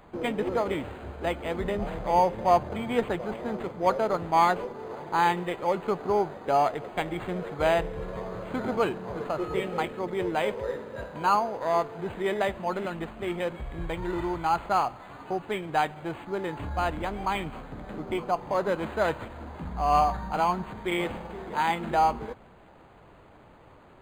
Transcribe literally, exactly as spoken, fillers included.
discoveries like evidence of uh, previous existence of water on Mars, and it also proved uh, its conditions were suitable to sustain microbial life. Now uh, this real life model on display here in Bengaluru, NASA hoping that this will inspire young minds to take up further research uh, around space and uh,